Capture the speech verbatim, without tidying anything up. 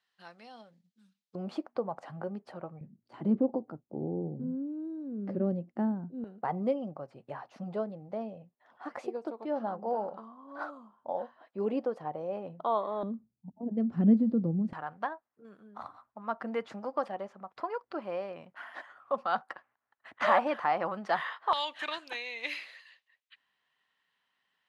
가면 음. 음식도 막 장금이처럼 잘해 볼 것 같고 음. 그러니까 음. 만능인 거지. 야 중전인데 학식도 이것저것 다 뛰어나고 한다. 아. 어 요리도 잘해. 어어. 어 근데 바느질도 너무 잘한다? 음음. 엄마 근데 중국어 잘해서 막 통역도 해. 막 다 해, 다 해 혼자. 어 그렇네.